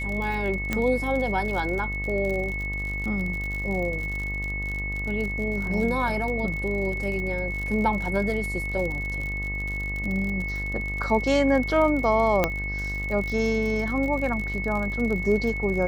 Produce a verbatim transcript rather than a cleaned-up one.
정말 좋은 사람들 많이 만났고 응. 어. 그리고 다행이다. 문화 이런 것도 응. 되게 그냥 금방 받아들일 수 있었던 것 같아. 음, 거기는 좀 더 여기 한국이랑 비교하면 좀 더 느리고 여,